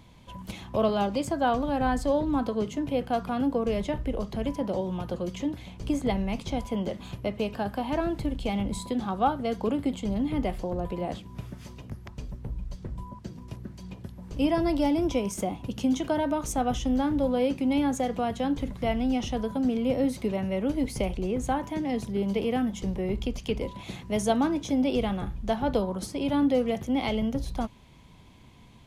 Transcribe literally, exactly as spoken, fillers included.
Oralarda isə dağlıq ərazi olmadığı üçün P K K-nı qoruyacaq bir otorite də olmadığı üçün gizlənmək çətindir və P K K hər an Türkiyənin üstün hava və quru gücünün hədəfi ola bilər. İrana gəlincə isə, İkinci Qarabağ savaşından dolayı Güney Azərbaycan türklərinin yaşadığı milli özgüvən və ruh yüksəkliyi zaten özlüyündə İran üçün böyük itkidir və zaman içində İrana, daha doğrusu İran dövlətini əlində tutan